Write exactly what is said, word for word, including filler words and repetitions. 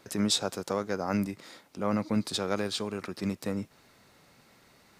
مش هتتواجد عندي لو انا كنت شغال الشغل الروتيني التاني.